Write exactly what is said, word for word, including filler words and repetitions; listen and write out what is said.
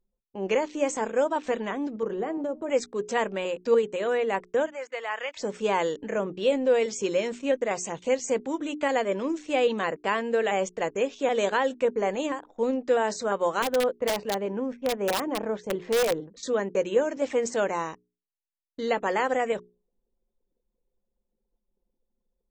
Gracias arroba Fernand Burlando por escucharme, tuiteó el actor desde la red social, rompiendo el silencio tras hacerse pública la denuncia y marcando la estrategia legal que planea, junto a su abogado, tras la denuncia de Anna Rosenfeld, su anterior defensora. La palabra de